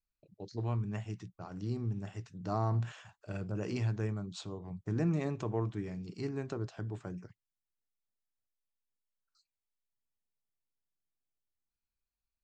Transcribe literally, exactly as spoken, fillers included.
بطلبها من ناحية التعليم، من ناحية الدعم. أه بلاقيها دايما بسببهم. كلمني انت برضو، يعني ايه اللي انت بتحبه في عيلتك؟